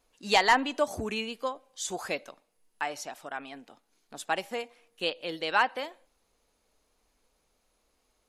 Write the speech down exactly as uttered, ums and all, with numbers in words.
y al ámbito jurídico sujeto a ese aforamiento. Nos parece que el debate